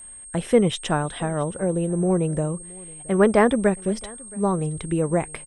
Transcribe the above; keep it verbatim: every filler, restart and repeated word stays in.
I finished Childe Harold early in the morning, though, and went down to breakfast, longing to be a wreck.